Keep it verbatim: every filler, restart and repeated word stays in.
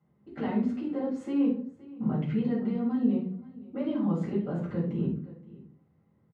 Clients کی طرف سے منفی رد عمل نے میرے حوصلے پست کر دیے۔